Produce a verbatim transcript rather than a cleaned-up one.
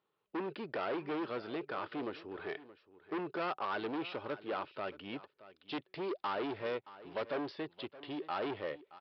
ان کی گائی گئی غزلیں کافی مشہور ہیں۔ ان کا عالمی شہرت یافتہ گیت چٹھی آئی ہے وطن سے چٹھی آئی ہے